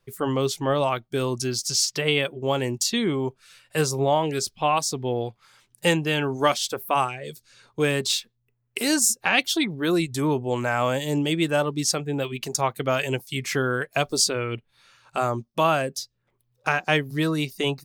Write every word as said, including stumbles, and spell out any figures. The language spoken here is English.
for most Murloc builds is to stay at one and two as long as possible and then rush to five, which is actually really doable now. And maybe that'll be something that we can talk about in a future episode. Um, but I, I really think